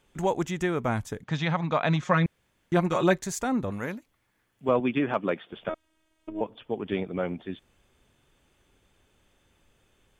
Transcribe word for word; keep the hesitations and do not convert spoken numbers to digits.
What would you do about it? Because you haven't got any frame. You haven't got a leg to stand on, really? Well, we do have legs to stand on. What, what we're doing at the moment is